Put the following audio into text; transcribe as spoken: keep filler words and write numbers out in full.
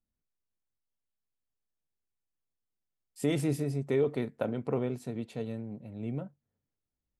Sí, sí, sí, sí, te digo que también probé el ceviche allá en, en Lima